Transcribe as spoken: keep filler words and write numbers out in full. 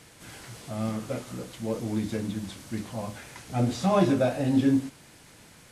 Uh, that, that's what all these engines require. And the size of that engine